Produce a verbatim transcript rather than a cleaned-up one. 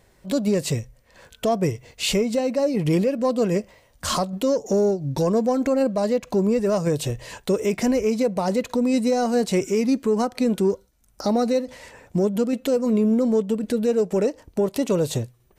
দিয়েছে, তবে সেই জায়গায় রেলের বদলে খাদ্য ও গণবন্টনের বাজেট কমিয়ে দেওয়া হয়েছে। তো এখানে এই যে বাজেট কমিয়ে দেওয়া হয়েছে এরই প্রভাব কিন্তু আমাদের মধ্যবিত্ত এবং নিম্ন মধ্যবিত্তদের ওপরে পড়তে চলেছে।